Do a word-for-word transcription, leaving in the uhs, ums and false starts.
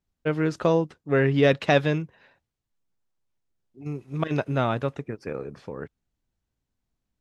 whatever it's called, where he had Kevin. N- Might not, no, I don't think it was Alien Force.